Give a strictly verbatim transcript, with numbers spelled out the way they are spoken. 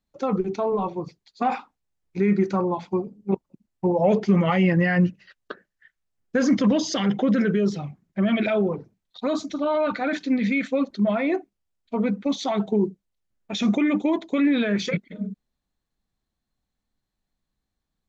بيطلع فولت صح؟ ليه بيطلع فولت؟ هو عطل معين يعني. لازم تبص على الكود اللي بيظهر تمام الأول. خلاص انت طبعا عرفت ان في فولت معين، فبتبص على الكود عشان كل كود كل شيء.